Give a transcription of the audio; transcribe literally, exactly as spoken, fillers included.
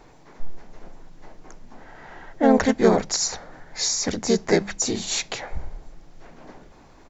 энгри бердс сердитые птички